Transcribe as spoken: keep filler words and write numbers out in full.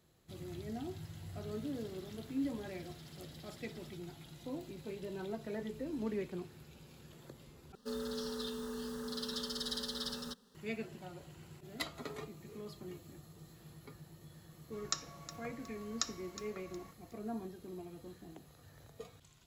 ஏன்னா அது வந்து ரொம்ப தீஞ்ச மாதிரி ஆகிடும் ஃபஸ்ட்டே போட்டிங்கன்னா. ஸோ இப்போ இதை நல்லா கிளறிட்டு மூடி வைக்கணும் வேகிறதுக்காக. இதை இப்படி க்ளோஸ் பண்ணிவிட்டேன். ஒரு ஃபைவ் டு டென் மினிட்ஸ் இது இதிலே வேகணும். அப்புறம் தான் மஞ்சள் தூள் மிளகாத்தூள் போடணும்.